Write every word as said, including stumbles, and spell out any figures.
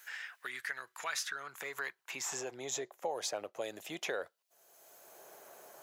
where you can request your own favorite pieces of music for Sound of Play in the future.